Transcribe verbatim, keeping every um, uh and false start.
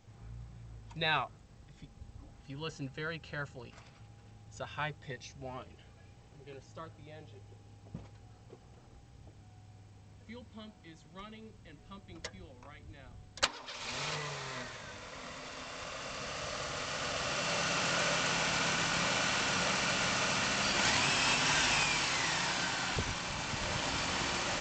Now, if you, if you listen very carefully, it's a high-pitched whine. I'm going to start the engine. Fuel pump is running and pumping fuel right now.